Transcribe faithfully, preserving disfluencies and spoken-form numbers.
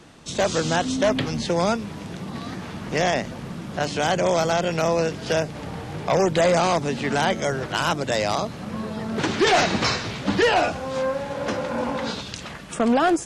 Stuff and matched up and so on. Yeah, that's right. Oh, well, I don't know. It's a whole day off, as you like, or half a day off. Yeah! Yeah! From Lance